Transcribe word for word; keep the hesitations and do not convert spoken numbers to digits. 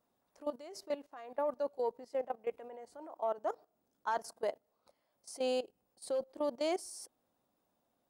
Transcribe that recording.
Through this we will find out the coefficient of determination or the R square. See, so through this